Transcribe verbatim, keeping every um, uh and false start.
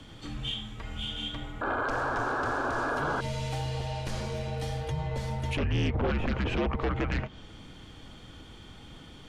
चलिए एक बार इसे डिसऑर्डर करके देख